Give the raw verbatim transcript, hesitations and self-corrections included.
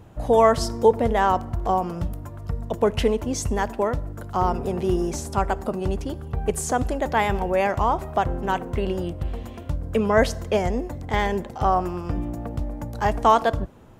Course opened up um, opportunities network um, in the startup community. It's something that I am aware of, but not really immersed in. And um, I thought that